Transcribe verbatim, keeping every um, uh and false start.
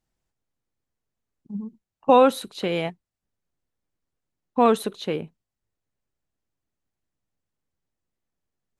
Hı hı. Porsuk çayı. Porsuk çayı.